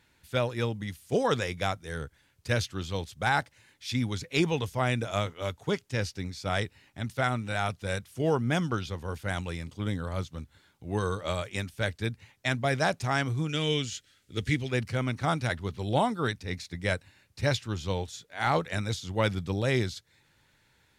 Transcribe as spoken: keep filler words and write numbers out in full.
fell ill before they got their test results back. She was able to find a, a quick testing site and found out that four members of her family, including her husband, were uh, infected. And by that time, who knows the people they'd come in contact with. The longer it takes to get test results out, and this is why the delay is